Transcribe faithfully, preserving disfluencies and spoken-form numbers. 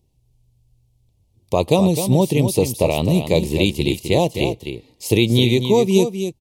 Пока мы смотрим со стороны, как зрители в театре, Средневековье